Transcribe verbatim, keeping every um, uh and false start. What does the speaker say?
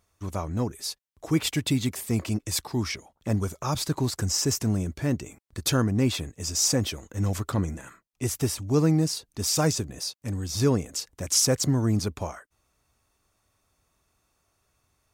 without notice. Quick strategic thinking is crucial, and with obstacles consistently impending, determination is essential in overcoming them. It's this willingness, decisiveness, and resilience that sets Marines apart.